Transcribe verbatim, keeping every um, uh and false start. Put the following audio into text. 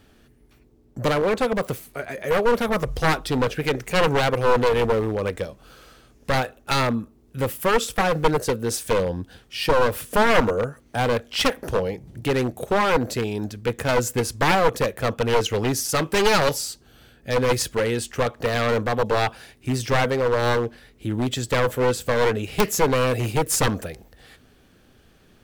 But I want to talk about the. I don't want to talk about the plot too much. We can kind of rabbit hole into anywhere we want to go. But um, the first five minutes of this film show a farmer at a checkpoint getting quarantined because this biotech company has released something else, and they spray his truck down and blah blah blah. He's driving along. He reaches down for his phone and he hits an ant. He hits something.